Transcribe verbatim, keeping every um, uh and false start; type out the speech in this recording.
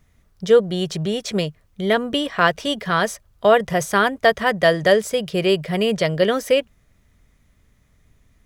जो बीच बीच में, लंबी हाथी घास, और धँसान तथा दलदल से घिरे घने जंगलों से